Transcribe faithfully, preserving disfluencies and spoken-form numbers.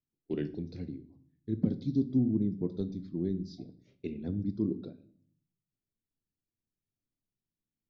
Por el contrario, el partido tuvo una importante influencia en el ámbito local.